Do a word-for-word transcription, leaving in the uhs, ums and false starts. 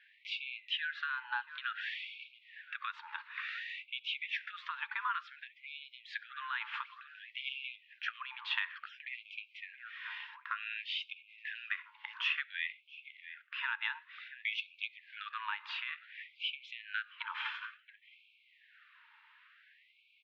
티얼사 난이나 듣고 왔습니다. 이 티비 슈퍼스타들이 꽤 많았습니다. 제임스 고든 라이프, 조니 미첼, 당시 당대 최고의 캐나디안 뮤직들 노던 라이츠의 팀스 앤 낫 이너프.